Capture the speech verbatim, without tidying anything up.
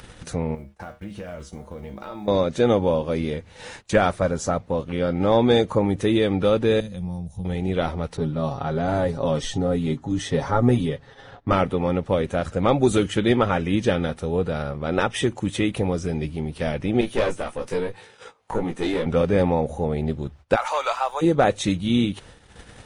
تون تبریک عرض میکنیم. اما جناب آقای جعفر سباقیان، نام کمیته امداد امام خمینی رحمت الله علیه آشنای گوش همه مردمان پایتخت. من بزرگ شده محلی جنت آبادم و نبش کوچه‌ای که ما زندگی میکردیم یکی از دفاتر کمیته امداد امام خمینی بود. در حال و هوای بچگی